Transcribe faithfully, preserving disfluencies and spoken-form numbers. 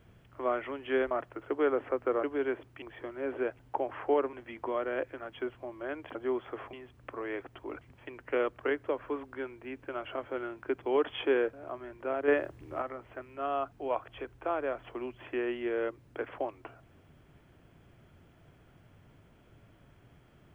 va ajunge Marte. Trebuie lăsată, trebuie respinsioneze conform în vigoare în acest moment radioul să funcționeze proiectul, fiindcă proiectul a fost gândit în așa fel încât orice amendare ar însemna o acceptare a soluției pe fond.